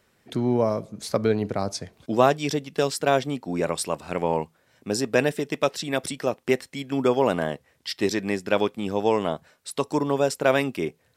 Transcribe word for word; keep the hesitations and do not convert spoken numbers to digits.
Tu a stabilní práci. Uvádí ředitel strážníků Jaroslav Hrvol. Mezi benefity patří například pět týdnů dovolené, čtyři dny zdravotního volna, sto korunové stravenky,